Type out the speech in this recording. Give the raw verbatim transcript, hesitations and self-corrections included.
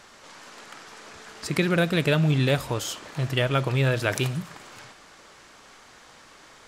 Sí que es verdad que le queda muy lejos el tirar la comida desde aquí, ¿eh?